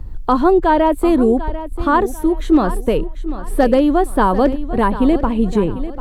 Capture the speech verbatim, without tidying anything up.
अहंकाराचे रूप फार सूक्ष्म असते. सदैव सावध राहिले पाहिजे.